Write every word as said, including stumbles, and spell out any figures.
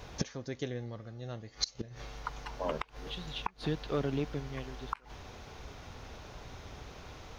Трифилд и Кельвин Морган, не надо их вставлять. Зачем цвет ролей поменяли в дискорд?